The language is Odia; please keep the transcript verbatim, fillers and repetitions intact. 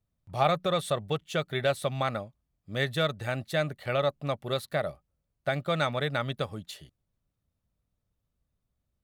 ଭାରତର ସର୍ବୋଚ୍ଚ କ୍ରୀଡା ସମ୍ମାନ ମେଜର ଧ୍ୟାନଚାନ୍ଦ୍ ଖେଳରତ୍ନ ପୁରସ୍କାର ତାଙ୍କ ନାମରେ ନାମିତ ହୋଇଛି ।